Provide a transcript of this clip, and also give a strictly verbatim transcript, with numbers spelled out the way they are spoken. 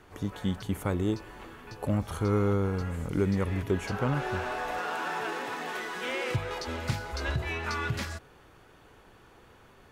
qu'il qu'il fallait contre euh, le meilleur buteur du championnat, quoi.